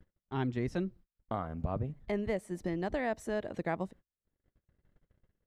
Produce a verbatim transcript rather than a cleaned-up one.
I'm Jason. I'm Bobby. And this has been another episode of the Gravel...